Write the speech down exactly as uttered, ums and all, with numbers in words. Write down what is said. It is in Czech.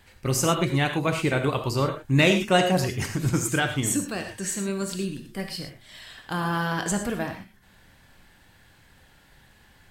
Prosila bych nějakou vaši radu a pozor, nejít k lékaři. Zdravím. Super, to se mi moc líbí. Takže uh, za prvé,